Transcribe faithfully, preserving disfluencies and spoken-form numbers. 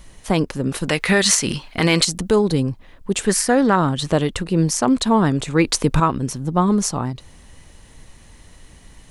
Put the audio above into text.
thanked them for their courtesy, and entered the building, which was so large that it took him some time to reach the apartments of the Barmecide.